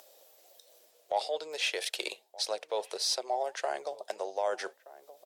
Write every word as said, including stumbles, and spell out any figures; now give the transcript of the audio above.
While holding the Shift key, select both the smaller triangle and the larger triangle